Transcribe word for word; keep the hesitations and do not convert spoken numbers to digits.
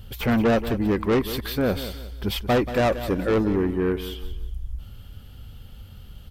has turned out to be a great success, despite doubts in earlier years.